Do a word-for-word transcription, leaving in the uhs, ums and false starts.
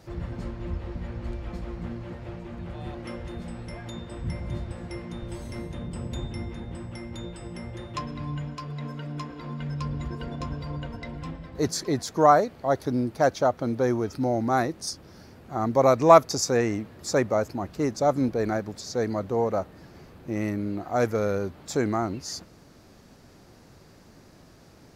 It's, it's great. I can catch up and be with more mates, um, but I'd love to see, see both my kids. I haven't been able to see my daughter in over two months.